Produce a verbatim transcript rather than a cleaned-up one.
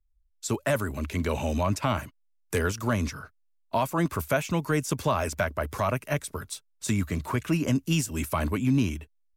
so everyone can go home on time. There's Grainger, offering professional-grade supplies backed by product experts so you can quickly and easily find what you need.